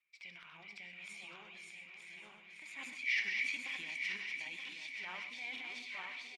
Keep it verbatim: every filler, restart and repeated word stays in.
Den Raum der Vision. Das haben Sie schön zitiert. Ich glaube nämlich,